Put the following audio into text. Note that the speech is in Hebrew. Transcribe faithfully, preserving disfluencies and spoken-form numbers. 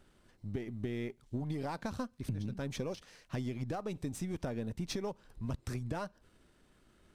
הוא נראה ככה לפני שנתיים שלוש, הירידה באינטנסיביות ההגנתית שלו מטרידה